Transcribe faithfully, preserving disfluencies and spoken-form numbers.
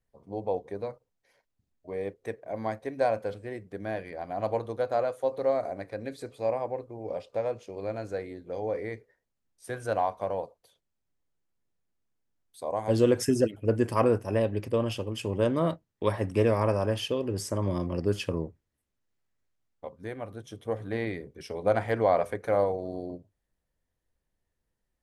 مطلوبة وكده، وبتبقى معتمدة على تشغيل الدماغ. يعني انا برضو جات عليا فترة انا كان نفسي بصراحة برضو اشتغل شغلانة زي اللي هو ايه، سيلز العقارات. بصراحة عايز اقول لك سيلز سيلز الحاجات دي اتعرضت عليا قبل كده وانا شغال شغلانه، واحد جالي وعرض عليا الشغل بس انا ما ما رضيتش اروح. طب ليه ما رضيتش تروح؟ ليه؟ دي شغلانة حلوة على فكرة و...